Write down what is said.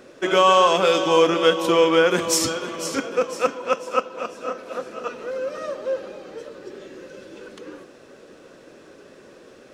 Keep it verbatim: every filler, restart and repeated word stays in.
گاه قرب تو برس.